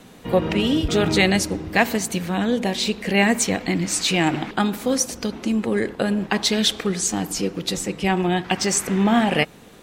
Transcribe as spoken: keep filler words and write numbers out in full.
Copii, George Enescu ca festival, dar și creația enesciană. Am fost tot timpul în aceeași pulsație cu ce se cheamă acest mare.